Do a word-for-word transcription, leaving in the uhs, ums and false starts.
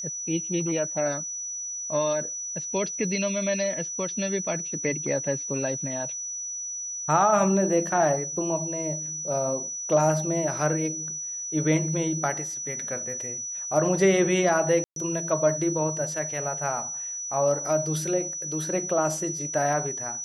Speech भी दिया था। और स्पोर्ट्स के दिनों में मैंने स्पोर्ट्स में भी पार्टिसिपेट किया था स्कूल लाइफ में यार। हाँ, हमने देखा है तुम अपने क्लास में हर एक इवेंट में ही पार्टिसिपेट करते थे। और मुझे ये भी याद है कि तुमने कबड्डी बहुत अच्छा खेला था और अ, दूसरे दूसरे क्लास से जिताया भी था।